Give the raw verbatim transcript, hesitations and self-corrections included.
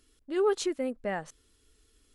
Do what you think best.